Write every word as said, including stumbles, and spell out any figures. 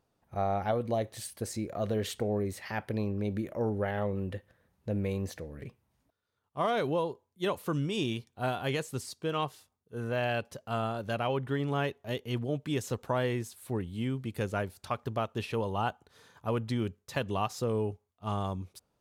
Uh, I would like just to see other stories happening maybe around the main story. All right. Well, you know, for me, uh, I guess the spinoff that uh, that I would greenlight, I, it won't be a surprise for you because I've talked about this show a lot. I would do a Ted Lasso um,